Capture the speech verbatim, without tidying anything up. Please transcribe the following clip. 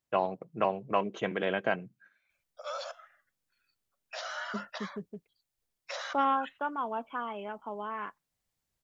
ดองดองดองเค็มไปเลยแล้วกัน ก็ก็มองว่าใช่ก็เพราะว่า